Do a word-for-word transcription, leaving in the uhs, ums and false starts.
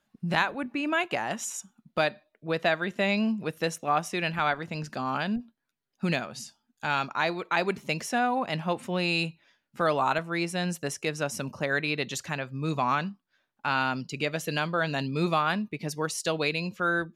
That would be my guess. But with everything, with this lawsuit and how everything's gone, who knows? Um, I would I would think so. And hopefully, for a lot of reasons, this gives us some clarity to just kind of move on, um, to give us a number and then move on, because we're still waiting for